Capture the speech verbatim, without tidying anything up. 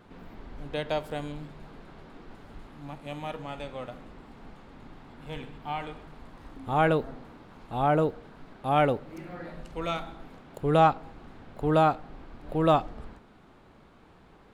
Data frame M R Madegowda ಹೇಳಿ. ಆಳು ಆಳು ಆಳು ಆಳು. ಕುಳ ಕುಳ ಕುಳ ಕುಳ.